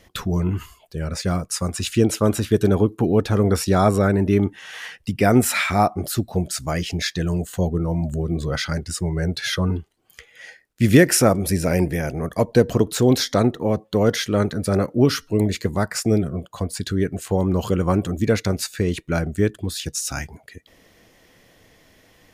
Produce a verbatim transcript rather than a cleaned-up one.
Touren. Ja, das Jahr zwanzig vierundzwanzig wird in der Rückbeurteilung das Jahr sein, in dem die ganz harten Zukunftsweichenstellungen vorgenommen wurden, so erscheint es im Moment schon. Wie wirksam sie sein werden und ob der Produktionsstandort Deutschland in seiner ursprünglich gewachsenen und konstituierten Form noch relevant und widerstandsfähig bleiben wird, muss sich jetzt zeigen. Okay.